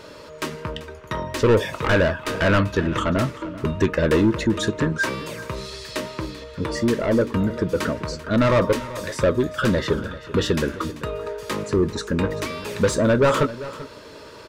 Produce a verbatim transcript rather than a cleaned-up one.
تروح على علامة القناة وتدق على يوتيوب سيتنجز وتصير على كونكتد اكونتس. انا رابط حسابي خلني اشله بشله لكم، تسوي ديسكونكت. بس انا داخل